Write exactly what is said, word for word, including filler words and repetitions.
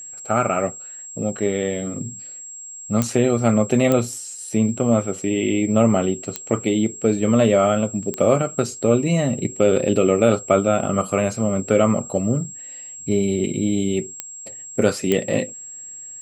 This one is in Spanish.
Estaba raro. Como que, no sé, o sea, no tenía los síntomas así normalitos, porque y, pues yo me la llevaba en la computadora pues todo el día y pues el dolor de la espalda a lo mejor en ese momento era mo- común y, y pero sí, eh,